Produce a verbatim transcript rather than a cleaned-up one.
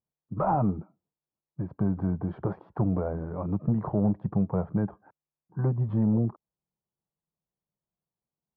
Bam! L'espèce de, de, je sais pas ce qui tombe là, un autre micro-ondes qui tombe par la fenêtre. Le D J monte.